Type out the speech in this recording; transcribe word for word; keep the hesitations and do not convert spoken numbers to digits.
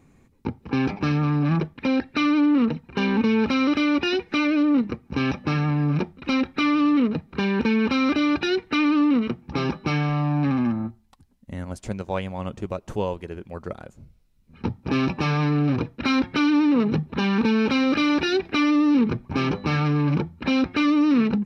And let's turn the volume on up to about twelve, get a bit more drive.